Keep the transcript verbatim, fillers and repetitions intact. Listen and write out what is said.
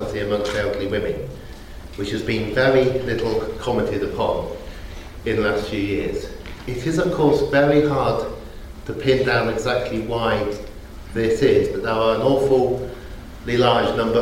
amongst elderly women, which has been very little commented upon in the last few years. It is of course very hard to pin down exactly why this is, but there are an awfully large number